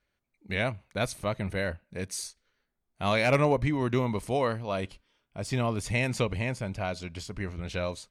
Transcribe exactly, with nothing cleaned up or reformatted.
Yeah, that's fucking fair. It's like, I don't know what people were doing before. Like, I've seen all this hand soap, hand sanitizer disappear from the shelves.